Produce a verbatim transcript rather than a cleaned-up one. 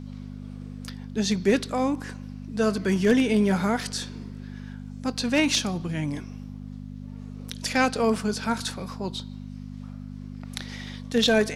Dus ik bid ook dat het bij jullie in je hart wat teweeg zal brengen. Het gaat over het hart van God. Het is uit